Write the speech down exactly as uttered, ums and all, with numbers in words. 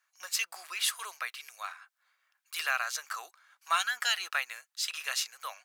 मोनसे गुबै श'रुम बायदि नुआ। डिलारआ जोंखौ मानो गारि बायनो सिगिगासिनो दं